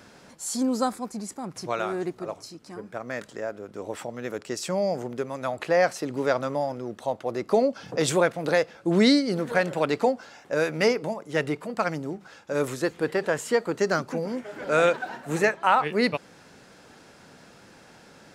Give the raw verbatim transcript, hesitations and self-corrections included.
S'ils ne nous infantilisent pas un petit voilà. peu les politiques. Alors, hein. Je vais me permettre, Léa, de, de reformuler votre question. Vous me demandez en clair si le gouvernement nous prend pour des cons. Et je vous répondrai, oui, ils nous prennent pour des cons. Euh, mais bon, il y a des cons parmi nous. Euh, vous êtes peut-être assis à côté d'un con. Euh, vous êtes... Ah, oui. oui.